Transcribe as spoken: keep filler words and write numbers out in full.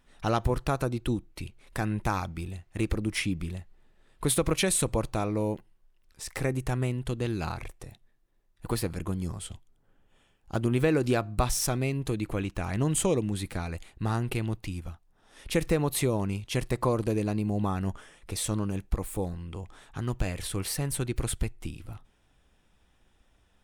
alla portata di tutti, cantabile, riproducibile. Questo processo porta allo screditamento dell'arte, e questo è vergognoso, ad un livello di abbassamento di qualità, e non solo musicale, ma anche emotiva. Certe emozioni, certe corde dell'animo umano, che sono nel profondo, hanno perso il senso di prospettiva.